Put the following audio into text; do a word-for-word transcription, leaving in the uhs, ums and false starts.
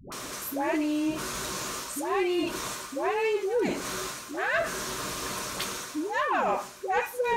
Buddy! Buddy! What are you doing? Huh? No! That's not